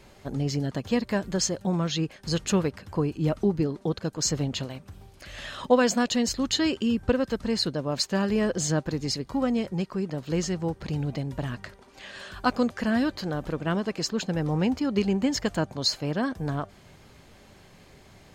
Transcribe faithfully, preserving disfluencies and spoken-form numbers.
Незината ќерка да се омажи за човек кој ја убил откако се венчале. Ова е значаен случај и првата пресуда во Австралија за предизвикување некој да влезе во принуден брак. А кон крајот на програмата ќе слушнеме моменти од илинденската атмосфера на